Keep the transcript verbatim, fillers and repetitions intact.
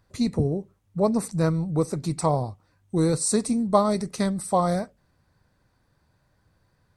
people, one of them with a guitar, were sitting by the campfire